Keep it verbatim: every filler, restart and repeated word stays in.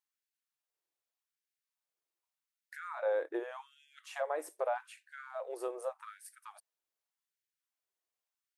Cara, eu tinha mais prática uns anos atrás, que eu tava